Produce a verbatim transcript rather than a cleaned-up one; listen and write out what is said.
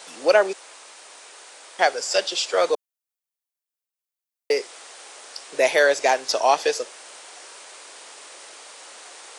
what are we having such a struggle that Harris got into office?